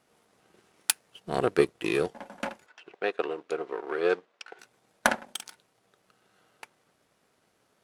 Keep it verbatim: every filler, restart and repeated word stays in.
It's not a big deal. Just make a little bit of a rib.